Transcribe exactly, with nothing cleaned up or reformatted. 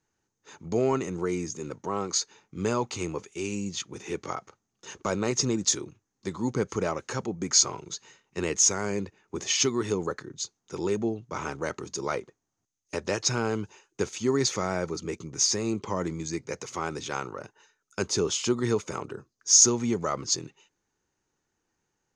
Born and raised in the Bronx, Mel came of age with hip-hop. By nineteen eighty-two, the group had put out a couple big songs and had signed with Sugar Hill Records, the label behind Rapper's Delight. At that time, the Furious Five was making the same party music that defined the genre, until Sugar Hill founder Sylvia Robinson